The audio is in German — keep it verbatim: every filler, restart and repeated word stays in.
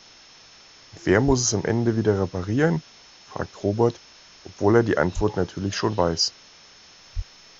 Und wer muss es am Ende wieder reparieren?, fragt Robert, obwohl er die Antwort natürlich schon weiß.